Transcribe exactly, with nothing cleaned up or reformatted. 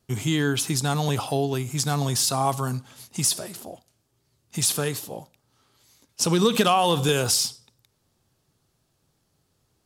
who hears. He's not only holy, he's not only sovereign, he's faithful. He's faithful. So we look at all of this.